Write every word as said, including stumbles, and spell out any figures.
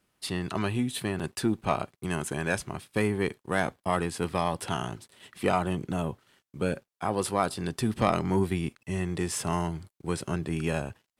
I'm a huge fan of Tupac. You know what I'm saying? That's my favorite rap artist of all times, if y'all didn't know. But I was watching the Tupac movie, and this song was on the uh,